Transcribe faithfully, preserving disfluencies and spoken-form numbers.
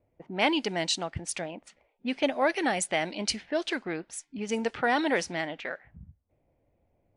With many dimensional constraints, you can organize them into filter groups using the Parameters Manager.